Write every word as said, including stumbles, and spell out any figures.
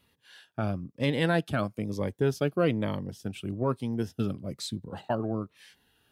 Um, and, and I count things like this. Like right now, I'm essentially working. This isn't like super hard work.